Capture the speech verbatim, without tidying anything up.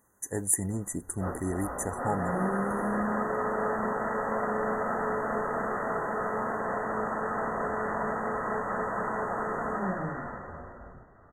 Edziniĝi kun pli riĉa homo.